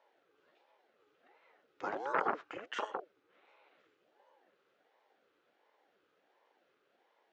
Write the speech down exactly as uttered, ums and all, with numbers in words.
Порнуху включи.